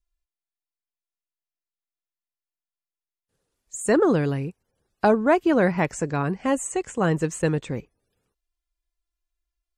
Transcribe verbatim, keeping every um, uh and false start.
Similarly, a regular hexagon has six lines of symmetry.